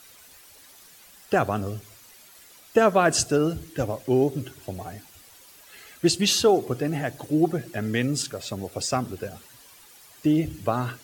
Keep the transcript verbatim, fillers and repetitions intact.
Der var noget. Der var et sted, der var åbent for mig. Hvis vi så på den her gruppe af mennesker, som var forsamlet der, det var